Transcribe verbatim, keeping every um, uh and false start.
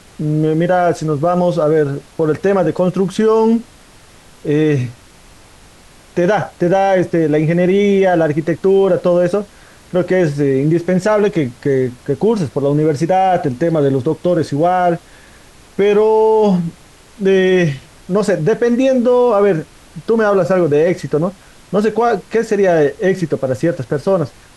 Mm, Mira, si nos vamos a ver por el tema de construcción, eh, te da, te da este, la ingeniería, la arquitectura, todo eso. Creo que es eh, indispensable que, que, que curses por la universidad, el tema de los doctores igual, pero de, no sé, dependiendo, a ver, tú me hablas algo de éxito, ¿no? No sé cuál, qué sería éxito para ciertas personas.